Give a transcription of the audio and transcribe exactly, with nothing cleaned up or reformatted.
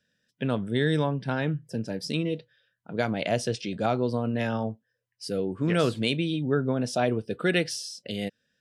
It's been a very long time since I've seen it. I've got my S S G goggles on now. So who yes. knows? Maybe we're going to side with the critics and